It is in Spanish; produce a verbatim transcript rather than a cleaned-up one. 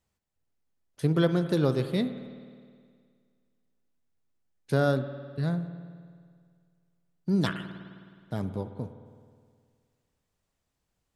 Simplemente lo dejé. O sea, ya. Nah, tampoco.